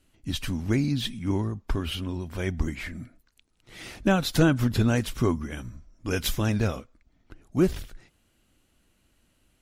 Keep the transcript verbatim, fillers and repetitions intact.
is to raise your personal vibration. Now it's time for tonight's program. Let's find out with